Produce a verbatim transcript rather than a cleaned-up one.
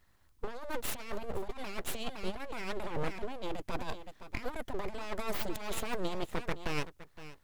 முகமது ஷாவின் உடல் ஆட்சியில் இரண்டு ஆண்டுகள் மட்டுமே நீடித்தது. அவருக்கு பதிலாக சுஜா ஷா நியமிக்கப்பட்டார்.